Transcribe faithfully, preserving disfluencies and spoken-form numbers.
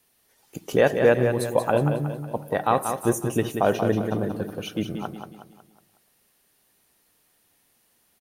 Geklärt werden muss vor allem, ob der Arzt wissentlich falsche Medikamente verschrieben hat.